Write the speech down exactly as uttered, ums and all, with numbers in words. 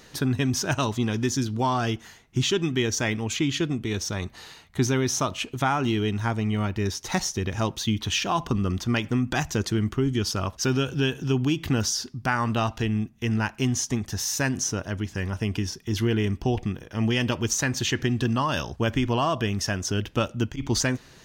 himself, you know, this is why he shouldn't be a saint or she shouldn't be a saint, because there is such value in having your ideas tested. It helps you to sharpen them, to make them better, to improve yourself. So the the, the weakness bound up in, in that instinct to censor everything, I think is, is really important. And we end up with censorship in denial, where people are being censored, but the people censored